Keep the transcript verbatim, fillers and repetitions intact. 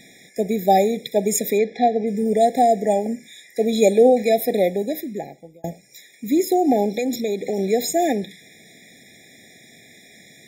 कभी वाइट, कभी सफ़ेद था, कभी भूरा था, ब्राउन, कभी येलो हो गया, फिर रेड हो गया, फिर ब्लैक हो गया. We saw mountains made only of sand.